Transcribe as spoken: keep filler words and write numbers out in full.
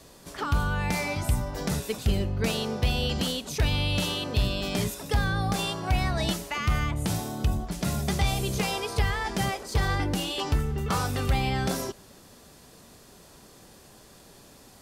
Cars, the cute green baby train is going really fast. The baby train is chugga-chugging on the rails.